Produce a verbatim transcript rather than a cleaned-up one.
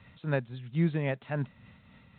person that's using it ten